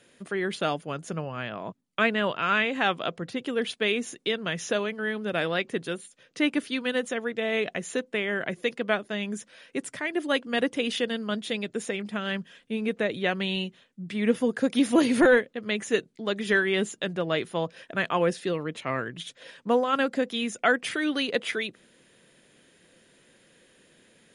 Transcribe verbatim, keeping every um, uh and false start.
for yourself once in a while. I know I have a particular space in my sewing room that I like to just take a few minutes every day. I sit there, I think about things. It's kind of like meditation and munching at the same time. You can get that yummy, beautiful cookie flavor. It makes it luxurious and delightful, and I always feel recharged. Milano cookies are truly a treat.